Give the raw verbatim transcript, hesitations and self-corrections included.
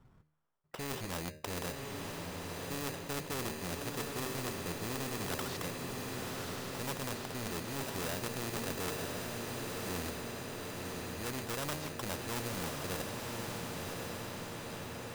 経費が一定で シーエス 成長率が過去数ヶ月でじゅうレベルだとして、手元の資金で利益を上げているかどうかというよりドラマチックな表現をすれば